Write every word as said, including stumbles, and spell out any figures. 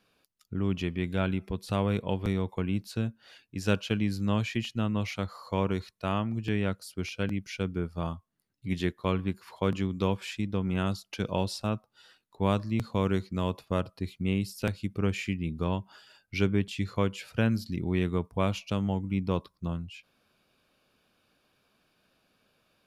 Ludzie biegali po całej owej okolicy i zaczęli znosić na noszach chorych tam, gdzie, jak słyszeli, przebywa. I gdziekolwiek wchodził do wsi, do miast czy osad, kładli chorych na otwartych miejscach i prosili go, żeby ci choć frędzli u jego płaszcza mogli dotknąć.